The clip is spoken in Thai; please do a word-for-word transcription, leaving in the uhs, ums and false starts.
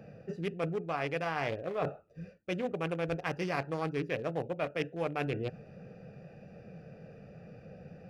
ชีวิตมันวุ่นวายก็ได้แล้วแบบไปยุ่งกับมันทำไมมันอาจจะอยากนอนเฉยๆแล้วผมก็แบบไปกวนมันอย่างเงี้ย